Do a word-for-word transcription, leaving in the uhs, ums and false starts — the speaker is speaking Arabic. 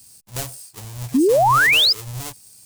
بس يعني